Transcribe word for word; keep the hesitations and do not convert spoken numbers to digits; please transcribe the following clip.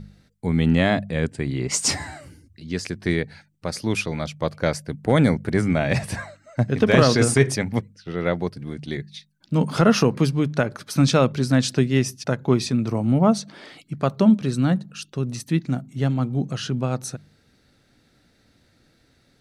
У меня это есть. Если ты послушал наш подкаст и понял, признай это. Это и правда. Дальше с этим будет, уже работать будет легче. Ну, хорошо, пусть будет так. Сначала признать, что есть такой синдром у вас, и потом признать, что действительно я могу ошибаться.